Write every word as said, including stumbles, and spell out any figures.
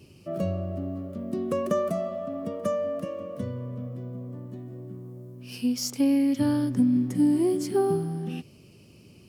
Hisler adım duyuyor.